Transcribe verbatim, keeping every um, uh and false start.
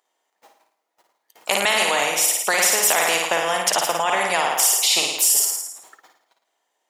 In many ways, braces are the equivalent of a modern yacht's sheets.